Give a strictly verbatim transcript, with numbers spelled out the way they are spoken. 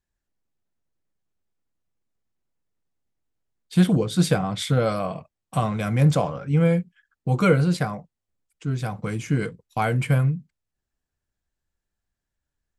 其实我是想是，嗯，两边找的，因为我个人是想，就是想回去华人圈